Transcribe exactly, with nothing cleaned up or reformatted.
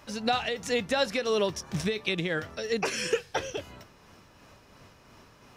It's not, it's, it does get a little thick in here. It's,